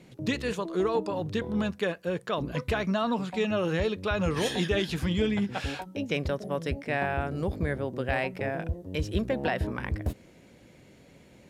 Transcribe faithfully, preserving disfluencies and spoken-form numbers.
Dit is wat Europa op dit moment ke- uh, kan. En kijk nou nog eens een keer naar dat hele kleine rot-ideetje van jullie. Ik denk dat wat ik uh, nog meer wil bereiken is impact blijven maken.